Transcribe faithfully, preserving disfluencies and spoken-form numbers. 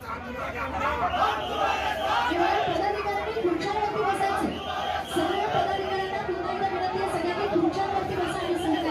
पदाधिकाऱ्यांनी खुर्च्यांवरती बसायचं. सर्व पदाधिकाऱ्यांना पुन्हा एकदा विनंती आहे, सगळ्यांनी खुर्च्यांवरती बसा आणि